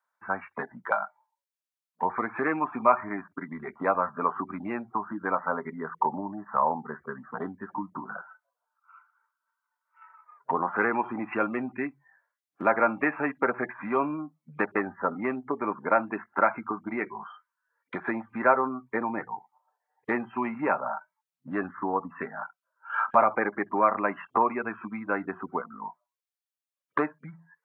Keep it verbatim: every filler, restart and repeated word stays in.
esa estética. Ofreceremos imágenes privilegiadas de los sufrimientos y de las alegrías comunes a hombres de diferentes culturas. Conoceremos inicialmente la grandeza y perfección de pensamiento de los grandes trágicos griegos, que se inspiraron en Homero, en su Ilíada y en su Odisea, para perpetuar la historia de su vida y de su pueblo. Tespis